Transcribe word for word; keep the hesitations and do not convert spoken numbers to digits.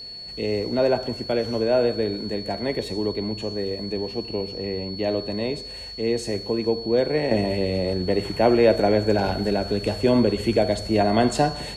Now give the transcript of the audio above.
Eh, una de las principales novedades del, del carnet, que seguro que muchos de, de vosotros eh, ya lo tenéis, es el código cu erre, eh, el verificable a través de la, de la aplicación Verifica Castilla-La Mancha,